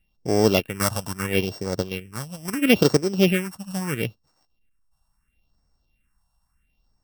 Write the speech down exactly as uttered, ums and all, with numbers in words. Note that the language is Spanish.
O la que más japonesa encima también, ¿no? Bueno, que los argentinos hacen muchas familias.